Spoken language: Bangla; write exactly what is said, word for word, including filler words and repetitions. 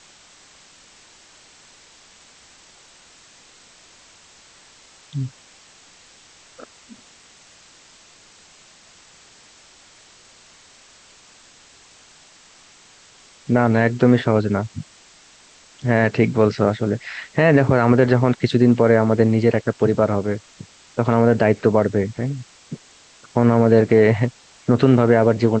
হুম। না না, একদমই সহজ না। হ্যাঁ, ঠিক বলছো আসলে। হ্যাঁ, দেখো আমাদের যখন কিছুদিন পরে আমাদের নিজের একটা পরিবার হবে, তখন আমাদের দায়িত্ব বাড়বে, তাই না? তখন আমাদেরকে নতুন ভাবে আবার জীবন